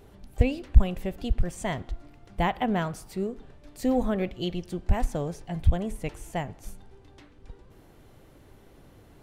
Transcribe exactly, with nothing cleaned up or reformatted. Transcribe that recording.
three point five zero percent. That amounts to two hundred eighty-two pesos and twenty-six cents.